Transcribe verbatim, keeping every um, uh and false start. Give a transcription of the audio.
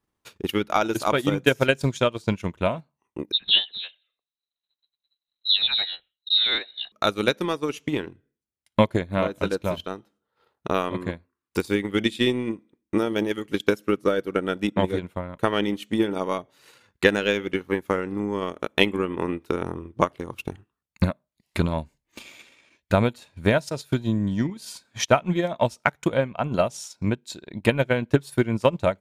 Ich würde alles Ist abseits... bei ihm der Verletzungsstatus denn schon klar? Also letzte Mal soll spielen. Okay, ja, als der letzte klar. Stand. Ähm, okay. Deswegen würde ich ihn, ne, wenn ihr wirklich desperate seid oder in der Deep Liga, ja. kann man ihn spielen, aber generell würde ich auf jeden Fall nur Ingram und ähm, Barkley aufstellen. Ja, genau. Damit wäre es das für die News. Starten wir aus aktuellem Anlass mit generellen Tipps für den Sonntag.